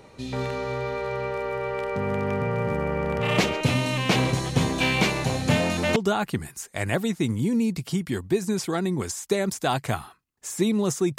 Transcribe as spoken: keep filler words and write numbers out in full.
Documents and everything you need to keep your business running with Stamps dot com. Seamlessly